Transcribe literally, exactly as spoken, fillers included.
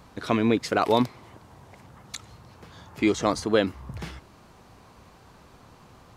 the coming weeks for that one, for your chance to win.